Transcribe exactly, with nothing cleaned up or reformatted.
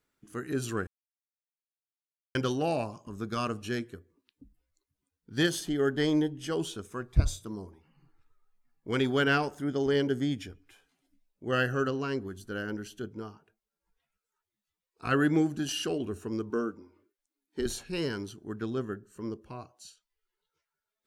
for Israel, and a law of the God of Jacob. This he ordained Joseph for a testimony when he went out through the land of Egypt, where I heard a language that I understood not. I removed his shoulder from the burden. His hands were delivered from the pots.